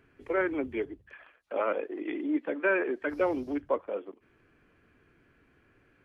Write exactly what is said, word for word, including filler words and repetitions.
правильно бегать. И тогда, тогда он будет показан.